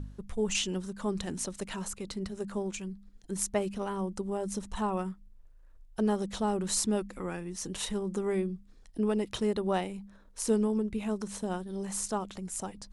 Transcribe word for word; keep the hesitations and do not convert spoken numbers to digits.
a portion of the contents of the casket into the cauldron, and spake aloud the words of power. Another cloud of smoke arose and filled the room, and when it cleared away, Sir Norman beheld a third and less startling sight,